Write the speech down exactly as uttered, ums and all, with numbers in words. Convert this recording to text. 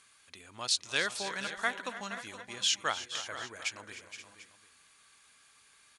idea must therefore, in a practical point of view, be ascribed to every rational being.